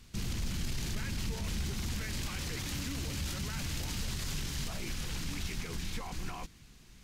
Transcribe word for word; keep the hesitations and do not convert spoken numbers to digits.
That draws the strength I make new ones the last one. Right, we should go sharpen up.